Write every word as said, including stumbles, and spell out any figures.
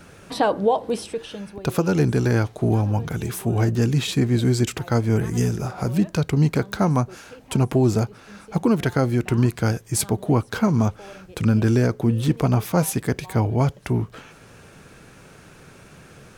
Tafadhali endelea kuwa mwangalifu. Haijalishi vizuizi tutakavyoregeza, havitatumika kama tunapouza. Hakuna vitakavyotumika isipokuwa kama tunaendelea kujipa nafasi katika watu